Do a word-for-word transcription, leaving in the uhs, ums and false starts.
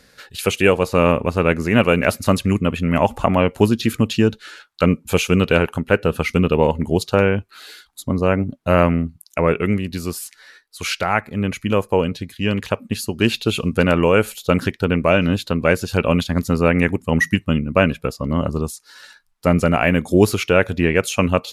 ich verstehe auch, was er was er da gesehen hat, weil in den ersten zwanzig Minuten habe ich ihn mir auch ein paar Mal positiv notiert. Dann verschwindet er halt komplett, da verschwindet aber auch ein Großteil, muss man sagen. Ähm, aber irgendwie dieses so stark in den Spielaufbau integrieren klappt nicht so richtig, und wenn er läuft, dann kriegt er den Ball nicht. Dann weiß ich halt auch nicht, dann kannst du sagen, ja gut, warum spielt man ihm den Ball nicht besser, ne? Also das dann seine eine große Stärke, die er jetzt schon hat,